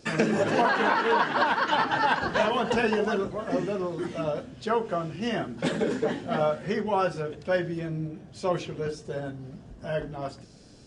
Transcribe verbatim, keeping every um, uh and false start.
I want to tell you a little, a little uh, joke on him. Uh, he was a Fabian socialist and agnostic.